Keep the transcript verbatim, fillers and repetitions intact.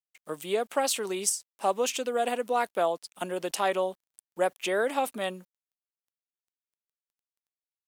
or via press release published to the Red-Headed Black Belt under the title Representative Jared Huffman